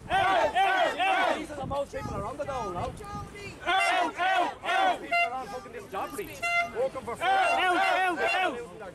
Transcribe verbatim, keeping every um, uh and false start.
Out, out, out. These are the most people are on the dole now. Out, out, out. People are on fucking this job, working for free. Out, out, out.